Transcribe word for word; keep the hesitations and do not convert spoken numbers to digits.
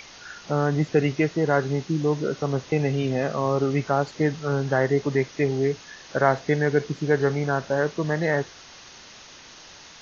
अ, जिस तरीके से राजनीति लोग समझते नहीं हैं और विकास के अ, दायरे को देखते हुए रास्ते में अगर किसी का ज़मीन आता है, तो मैंने ऐस